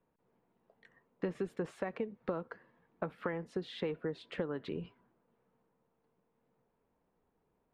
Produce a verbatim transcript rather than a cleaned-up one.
This is the second book of Francis Schaeffer's trilogy.